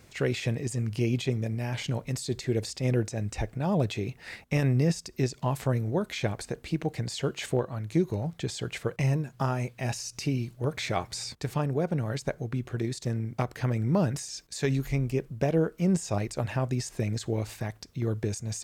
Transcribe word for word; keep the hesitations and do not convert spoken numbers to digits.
Administration is engaging the National Institute of Standards and Technology, and NIST is offering workshops that people can search for on Google. Just search for N I S T workshops to find webinars that will be produced in upcoming months so you can get better insights on how these things will affect your business